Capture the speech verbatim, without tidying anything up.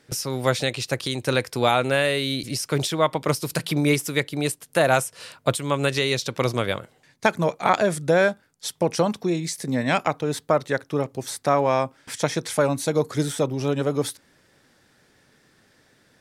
są właśnie jakieś takie intelektualne i, i skończyła po prostu w takim miejscu, w jakim jest teraz, o czym mam nadzieję jeszcze porozmawiamy. Tak, no A F D z początku jej istnienia, a to jest partia, która powstała w czasie trwającego kryzysu zadłużeniowego w